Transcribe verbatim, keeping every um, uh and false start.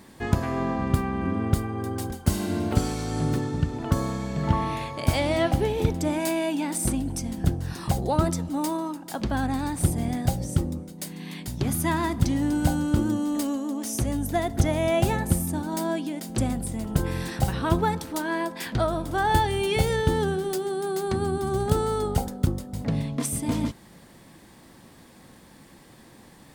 Every day I seem to want more about ourselves. Yes, I do. Since the day I saw you dancing, my heart went wild over you.